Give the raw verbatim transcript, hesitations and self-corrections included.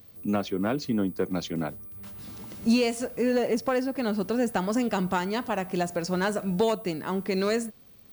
nacional, sino internacional. Y es, es por eso que nosotros estamos en campaña para que las personas voten, aunque no es